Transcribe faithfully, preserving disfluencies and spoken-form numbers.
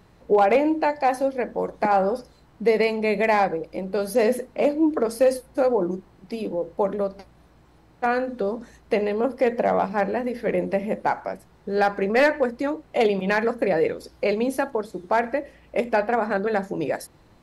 cuarenta casos reportados de dengue grave. Entonces, es un proceso evolutivo, por lo tanto, tenemos que trabajar las diferentes etapas. La primera cuestión, eliminar los criaderos. El MINSA, por su parte, está trabajando en la fumigación.